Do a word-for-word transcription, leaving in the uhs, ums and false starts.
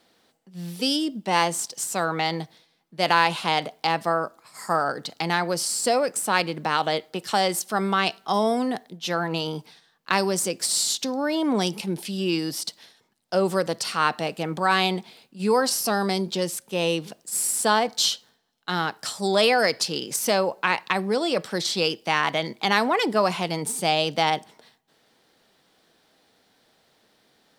the best sermon that I had ever heard. And I was so excited about it because from my own journey, I was extremely confused over the topic. And Brian, your sermon just gave such uh, clarity. So I, I really appreciate that. And, and I want to go ahead and say that